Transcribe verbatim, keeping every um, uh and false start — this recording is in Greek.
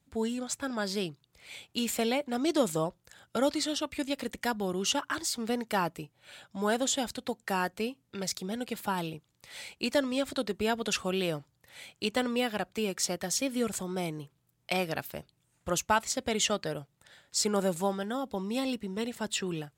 που ήμασταν μαζί. Ήθελε να μην το δω, ρώτησε όσο πιο διακριτικά μπορούσα αν συμβαίνει κάτι. Μου έδωσε αυτό το κάτι με σκυμμένο κεφάλι. Ήταν μια φωτοτυπία από το σχολείο. Ήταν μια γραπτή εξέταση διορθωμένη. Έγραφε. Προσπάθησε περισσότερο. Συνοδευόμενο από μια λυπημένη φατσούλα.